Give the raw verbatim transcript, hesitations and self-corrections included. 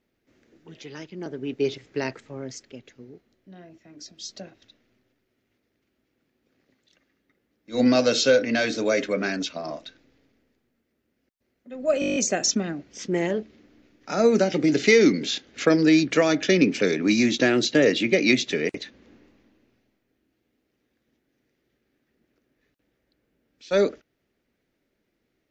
Would you like another wee bit of Black Forest Gâteau? No, thanks, I'm stuffed. Your mother certainly knows the way to a man's heart. What is that smell? Smell? Oh, that'll be the fumes from the dry cleaning fluid we use downstairs. You get used to it. So,